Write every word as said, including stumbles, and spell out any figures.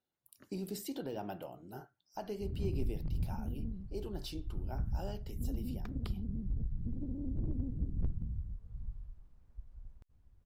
Il vestito della Madonna ha delle pieghe verticali ed una cintura all'altezza dei fianchi.